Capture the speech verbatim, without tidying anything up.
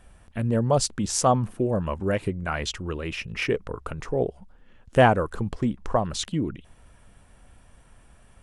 and there must be some form of recognized relationship or control, that or complete promiscuity.